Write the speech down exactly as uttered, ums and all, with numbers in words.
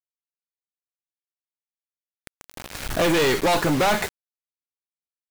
Hey there, welcome back.